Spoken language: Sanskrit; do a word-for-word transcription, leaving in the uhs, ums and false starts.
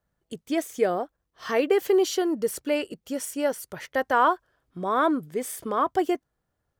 इत्यस्य है डेऴिनिषन् डिस्प्ले इत्यस्य स्पष्टता मां विस्मापयत्।